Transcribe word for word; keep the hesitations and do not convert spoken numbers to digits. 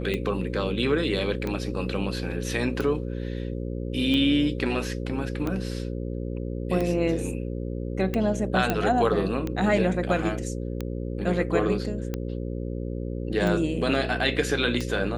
pedir por Mercado Libre y a ver qué más encontramos en el centro. Y qué más, qué más, qué más. Pues este... creo que no se pasa ah, los nada. Ah, los recuerdos, pero... ¿no? Ajá, y los recuerditos. Ajá. Los, los recuerditos. Ya, y... bueno, hay que hacer la lista, ¿no?